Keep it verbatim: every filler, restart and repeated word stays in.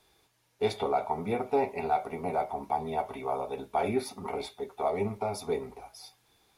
Esto la convierte en la primera compañía privada del país respecto a ventas ventas.